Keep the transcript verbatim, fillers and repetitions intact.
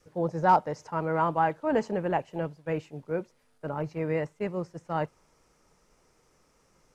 support is out this time around by a coalition of election observation groups, the Nigeria Civil Society